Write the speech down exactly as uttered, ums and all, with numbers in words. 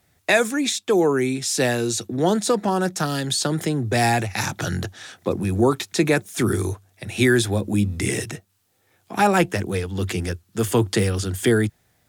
Every story says once upon a time something bad happened, but we worked to get through, and here's what we did. I like that way of looking at the folk tales and fairy